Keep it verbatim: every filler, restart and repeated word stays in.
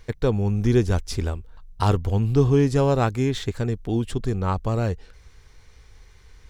একটা মন্দিরে যাচ্ছিলাম আর বন্ধ হয়ে যাওয়ার আগে সেখানে পৌঁছতে না পারায়